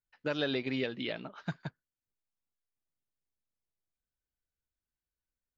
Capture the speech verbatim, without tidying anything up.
darle alegría al día, ¿no?